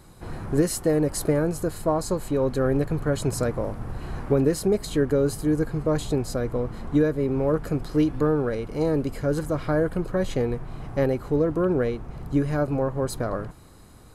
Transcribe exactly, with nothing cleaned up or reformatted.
This then expands the fossil fuel during the compression cycle. When this mixture goes through the combustion cycle, you have a more complete burn rate, and because of the higher compression and a cooler burn rate, you have more horsepower.